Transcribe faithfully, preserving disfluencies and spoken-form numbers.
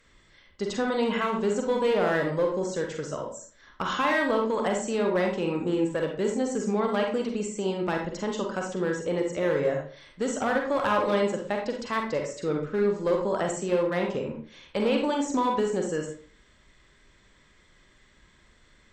Determining how visible they are in local search results. A higher local S E O ranking means that a business is more likely to be seen by potential customers in its area. This article outlines effective tactics to improve local S E O ranking, enabling small businesses